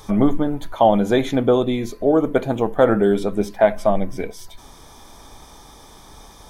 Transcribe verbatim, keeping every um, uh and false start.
movement, colonization abilities, or the potential predators of this taxon exist.